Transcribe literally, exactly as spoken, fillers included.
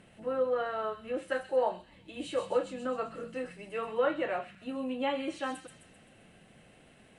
был э, Вилсаком и еще очень много крутых видеоблогеров, и у меня есть шанс